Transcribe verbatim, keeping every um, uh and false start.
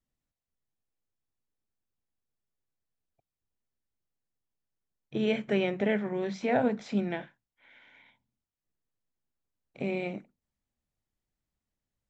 Y estoy entre Rusia o China. Eh,